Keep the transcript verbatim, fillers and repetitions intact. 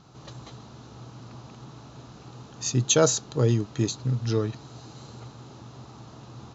сейчас спою песню джой